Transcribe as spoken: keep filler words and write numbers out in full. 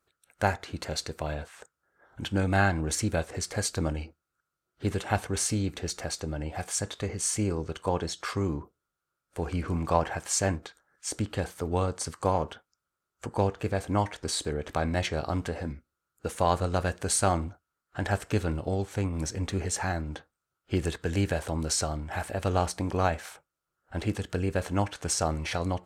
That he testifieth, and no man receiveth his testimony. He that hath received his testimony hath set to his seal that God is true. For he whom God hath sent speaketh the words of God. For God giveth not the Spirit by measure unto him. The Father loveth the Son, and hath given all things into his hand. He that believeth on the Son hath everlasting life, and he that believeth not the Son shall not